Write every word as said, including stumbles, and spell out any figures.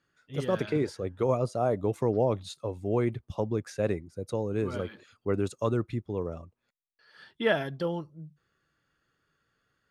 That's not the Yeah. case. Like, go outside, go for a walk, just avoid public settings. That's all it is. Like, Right. where there's other people around. Yeah, don't